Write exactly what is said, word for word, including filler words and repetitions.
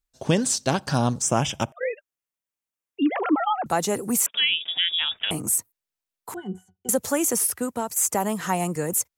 quince.com slash upgrade. Budget, we things. Quince is a place to scoop up stunning high-end goods